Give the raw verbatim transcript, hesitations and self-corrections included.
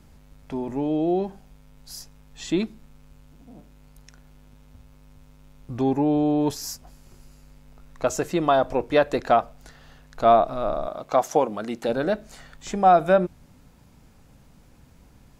دروس și durus, ca să fie mai apropiate ca, ca, ca formă literele. Și mai avem